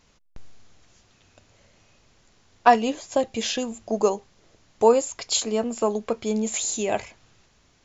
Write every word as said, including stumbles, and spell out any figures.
алиса пиши в google поиск член залупа пенис хер